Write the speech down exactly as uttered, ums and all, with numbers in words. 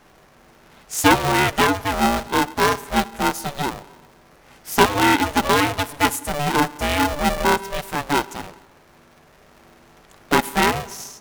Somewhere down the road our paths may cross again. Somewhere in the line of destiny our tale will not be forgotten. My friends,